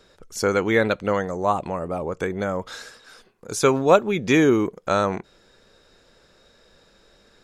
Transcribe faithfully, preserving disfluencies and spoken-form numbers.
so that we end up knowing a lot more about what they know. So what we do, um,